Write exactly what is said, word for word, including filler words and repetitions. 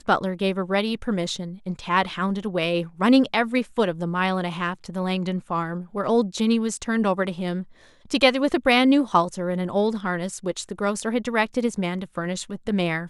Butler gave a ready permission, and Tad hounded away, running every foot of the mile and a half to the Langdon farm, where old Ginny was turned over to him, together with a brand-new halter and an old harness which the grocer had directed his man to furnish with the mare.